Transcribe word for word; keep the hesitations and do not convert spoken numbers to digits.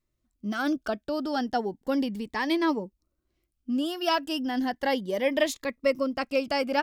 ನಾನ್ ಕಟ್ಟೋದು ಅಂತ ಒಪ್ಕೊಂಡಿದ್ವಿ ತಾನೇ ನಾವು! ನೀವ್ಯಾಕೀಗ ನನ್ಹತ್ರ ಎರಡ್ರಷ್ಟ್ ಕಟ್ಬೇಕು ಅಂತ ಕೇಳ್ತಾ ಇದೀರ?!